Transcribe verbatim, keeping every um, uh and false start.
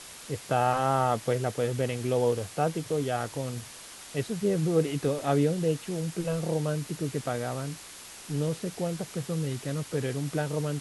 Está, pues la puedes ver en globo aerostático, ya con... Eso sí es muy bonito. Había de hecho un plan romántico que pagaban no sé cuántos pesos mexicanos, pero era un plan romántico